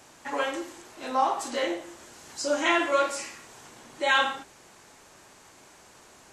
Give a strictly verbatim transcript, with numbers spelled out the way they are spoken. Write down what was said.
Growing a lot today. So hair growth, they are